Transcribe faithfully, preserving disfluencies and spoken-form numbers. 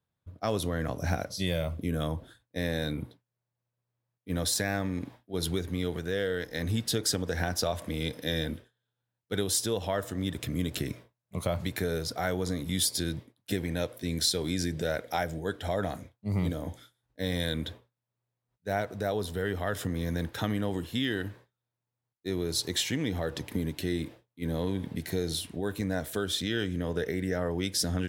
I was wearing all the hats. Yeah. You know, and, you know, Sam was with me over there and he took some of the hats off me, and, but it was still hard for me to communicate. Okay. Because I wasn't used to giving up things so easy that I've worked hard on, mm-hmm. you know, and that, that was very hard for me. And then coming over here, it was extremely hard to communicate, you know, because working that first year, you know, the eighty hour weeks, one